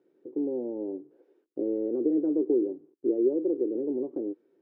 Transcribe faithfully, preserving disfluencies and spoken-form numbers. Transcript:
Es como, eh, no tiene tanto cooldown. Y hay otro que tiene como unos cañones.